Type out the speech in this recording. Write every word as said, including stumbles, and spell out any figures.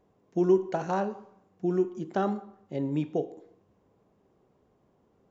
Pulut Tatal Pulut Hitam and Mee Pok